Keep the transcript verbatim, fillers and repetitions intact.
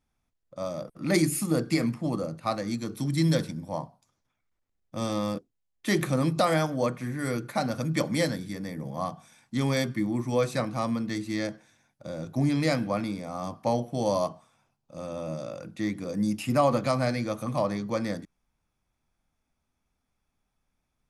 呃类似的店铺的它的一个租金的情况。呃，这可能当然我只是看的很表面的一些内容啊，因为比如说像他们这些呃供应链管理啊，包括呃这个你提到的刚才那个很好的一个观点。